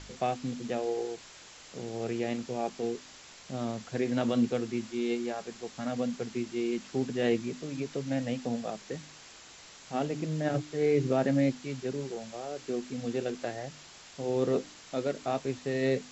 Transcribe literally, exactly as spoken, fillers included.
के पास मत जाओ, और या इनको आप अ, खरीदना बंद कर दीजिए, या आप इनको खाना बंद कर दीजिए, ये छूट जाएगी, तो ये तो मैं नहीं कहूँगा आपसे। हाँ, लेकिन मैं आपसे इस बारे में एक चीज़ जरूर कहूँगा जो कि मुझे लगता है, और अगर आप इसे